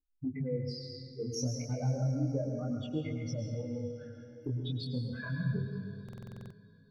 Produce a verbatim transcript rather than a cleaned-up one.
because it's like I, I read that line of scripture. It's like, well, it just so happened